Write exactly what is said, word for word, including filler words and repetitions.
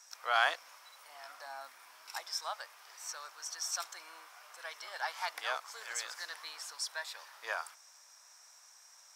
Right. And uh, I just love it. So it was just something that I did. I had no yeah, clue this was going to be so special. Yeah.